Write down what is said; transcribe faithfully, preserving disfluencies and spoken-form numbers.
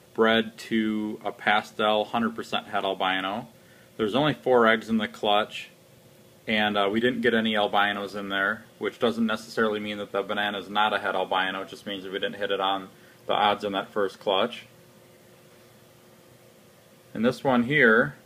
bred to a pastel one hundred percent het albino. There's only four eggs in the clutch, and uh, we didn't get any albinos in there, which doesn't necessarily mean that the banana is not a het albino. It just means that we didn't hit it on the odds in that first clutch. And this one here